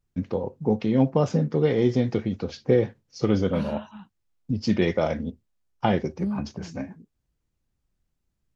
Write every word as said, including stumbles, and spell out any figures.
と、合計よんパーセントがエージェントフィーとして、それぞれのああ、日米側に入るっていう感うん、じですね。